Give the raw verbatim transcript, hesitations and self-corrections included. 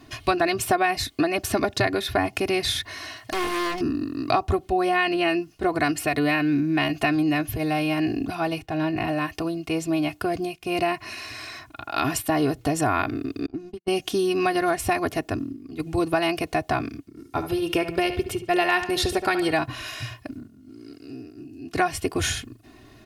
pont a népszabás, a népszabadságos felkérés um, apropóján ilyen programszerűen mentem mindenféle ilyen hajléktalan ellátó intézmények környékére. Aztán jött ez a vidéki Magyarország, vagy hát a, mondjuk Bódvalenke, tehát a, a végekbe egy picit belelátni, és ezek annyira drasztikus